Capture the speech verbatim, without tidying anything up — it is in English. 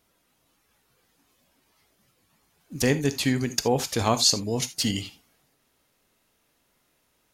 Then the two went off to have some more tea.